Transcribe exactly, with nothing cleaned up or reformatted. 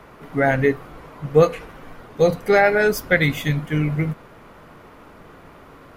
granted both both Clara's petition to remove